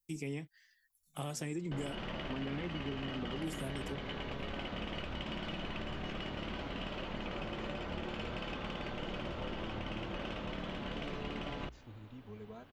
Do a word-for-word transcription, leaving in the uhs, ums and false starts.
kayaknya alasan itu juga pemandangannya juga lumayan bagus kan itu. Boleh banget.